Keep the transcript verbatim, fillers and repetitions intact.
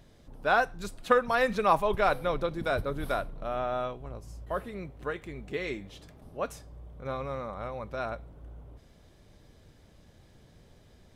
That just turned my engine off. Oh god, no, don't do that. Don't do that. Uh, what else? Parking brake engaged. What? No, no, no, I don't want that.